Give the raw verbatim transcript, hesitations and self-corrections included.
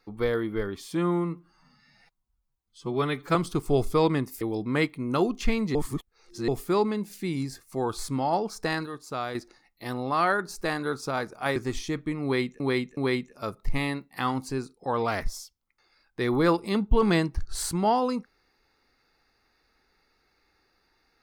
very, very soon. So when it comes to fulfillment, it will make no changes. Fulfillment fees for small standard size and large standard size items with a shipping weight, weight, weight of ten ounces or less. They will implement small